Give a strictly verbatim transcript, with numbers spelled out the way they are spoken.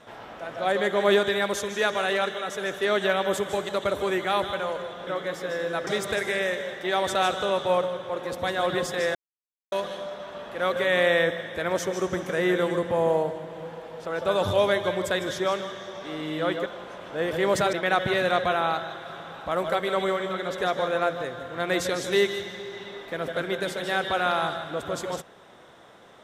Tanto Jaime como yo teníamos un día para llegar con la selección, llegamos un poquito perjudicados, pero creo que es eh, la mister que, que íbamos a dar todo por porque España volviese. Creo que tenemos un grupo increíble, un grupo sobre todo joven, con mucha ilusión, y hoy le dijimos a la primera piedra para, para un camino muy bonito que nos queda por delante, una Nations League que nos permite soñar para los próximos